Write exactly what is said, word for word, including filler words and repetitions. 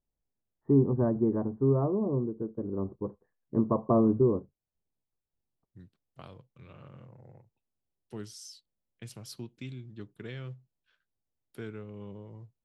Sí, o sea, llegar sudado a donde te teletransportes, empapado en sudor. Empapado. No, pues es más útil, yo creo, pero